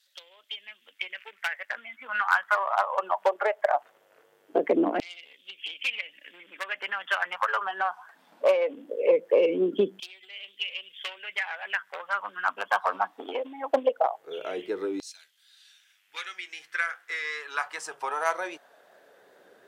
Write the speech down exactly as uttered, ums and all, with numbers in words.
todo tiene, tiene puntaje también si uno alza o, o no con retraso, porque no es difícil. Mi hijo que tiene ocho años por lo menos eh, eh, eh, insistirle en que él solo ya haga las cosas con una plataforma así es medio complicado. Eh, hay que revisar. Bueno, ministra, eh, las que se fueron a revisar